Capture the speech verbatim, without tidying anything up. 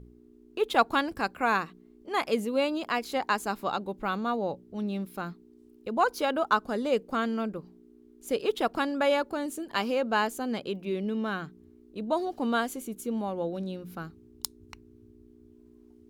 Itwa kwan kakra na eziwenyi akyere asafo agoprama wo unyimfa. Ebotua do akwale kwan no do. Se itwa kwan beye kwansin aheba asa na eduonum a, ibo hu kuma sisiti mall wo unyimfa.